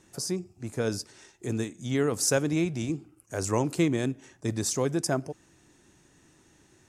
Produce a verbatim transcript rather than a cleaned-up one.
prophecy, because in the year of seventy A D, as Rome came in, they destroyed the temple.